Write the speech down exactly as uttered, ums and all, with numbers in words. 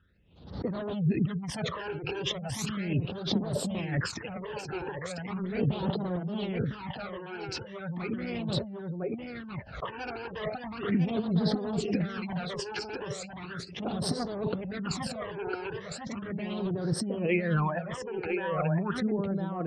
It always gives me such gratification to see what's next and what's next. And I'm right back in a year, how to write two years later, two years later. I'm going to read that thing that you really just released down. You know, it's just this, you know, sort of, you never see something like that. You go to see, you know, and it's, you know, more to it now.